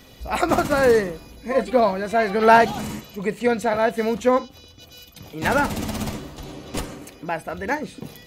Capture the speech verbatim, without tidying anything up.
¡Vamos ahí! Let's go, ya sabéis, con like, suscripción se agradece mucho. Y nada, bastante nice.